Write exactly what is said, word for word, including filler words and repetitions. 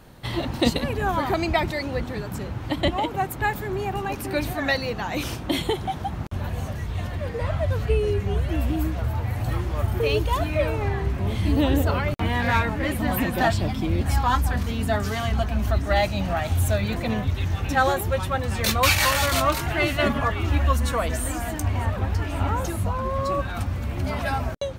We're coming back during winter, that's it. No, that's bad for me. I don't like it. It's good for Melly and I. Little baby. Thank you. I'm sorry. And our businesses that sponsored these are really looking for bragging rights. So you can tell us which one is your most older, most creative, or people's choice.